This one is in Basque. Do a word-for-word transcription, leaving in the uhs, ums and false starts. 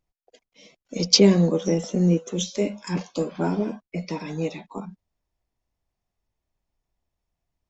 Etxean gordetzen dituzte arto, baba eta gainerakoak.